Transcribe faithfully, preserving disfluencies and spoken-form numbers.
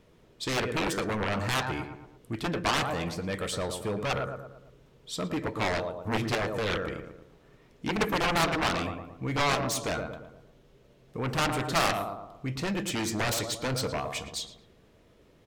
See, it appears that when we're unhappy, we tend to buy things that make ourselves feel better. Some people call it retail therapy. Even if we don't have the money, we go out and spend. But when times are tough, we tend to choose less expensive options.